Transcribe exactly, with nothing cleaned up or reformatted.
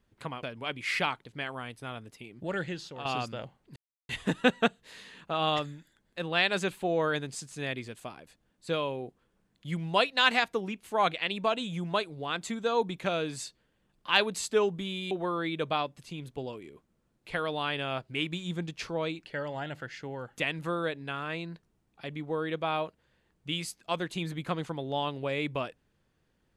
come out. I'd be shocked if Matt Ryan's not on the team. What are his sources, um, though? um, Atlanta's at four, and then Cincinnati's at five. So you might not have to leapfrog anybody. You might want to, though, because I would still be worried about the teams below you. Carolina, maybe even Detroit. Carolina for sure. Denver at nine, I'd be worried about. These other teams would be coming from a long way, but